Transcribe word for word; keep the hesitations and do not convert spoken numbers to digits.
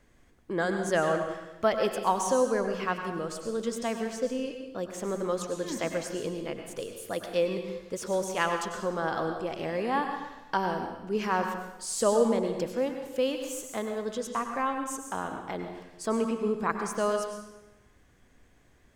nun zone, but it's also where we have the most religious diversity, like some of the most religious diversity in the United States. Like in this whole Seattle, Tacoma, Olympia area, um, we have so many different faiths and religious backgrounds, um, and so many people who practice those